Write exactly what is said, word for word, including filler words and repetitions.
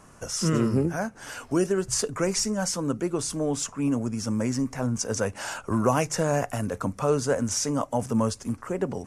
Mm-hmm. Huh? Whether it's gracing us on the big or small screen, or with these amazing talents as a writer and a composer and singer of the most incredible